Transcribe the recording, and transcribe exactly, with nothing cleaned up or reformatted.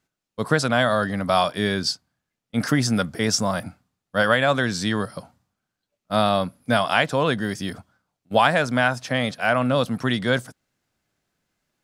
What Chris and I are arguing about is increasing the baseline, right? Right now there's zero. Um, now, I totally agree with you. Why has math changed? I don't know. It's been pretty good for